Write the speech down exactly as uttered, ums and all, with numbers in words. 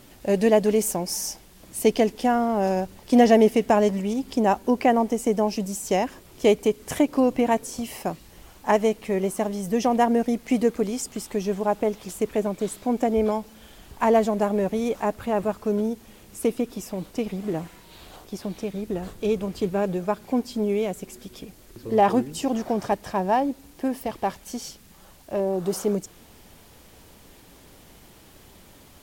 euh, de l'adolescence. C'est quelqu'un euh, qui n'a jamais fait parler de lui, qui n'a aucun antécédent judiciaire, qui a été très coopératif avec les services de gendarmerie puis de police, puisque je vous rappelle qu'il s'est présenté spontanément à la gendarmerie après avoir commis ces faits qui sont terribles, qui sont terribles et dont il va devoir continuer à s'expliquer. La rupture du contrat de travail peut faire partie euh, de ces motifs.